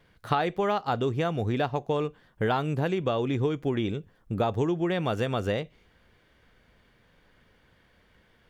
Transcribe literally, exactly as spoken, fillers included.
খাই পৰা আদহীয়া মহিলাসকল ৰাংঢালী বাউলী হৈ পৰিল গাভৰুবোৰে মাজে মাজে